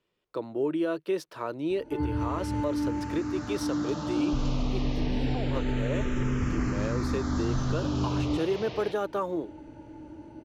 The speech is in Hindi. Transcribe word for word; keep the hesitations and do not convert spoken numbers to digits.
कंबोडिया के स्थानीय इतिहास और संस्कृति की समृद्धि इतनी मोहक है कि मैं उसे देख कर आश्चर्य में पड़ जाता हूँ।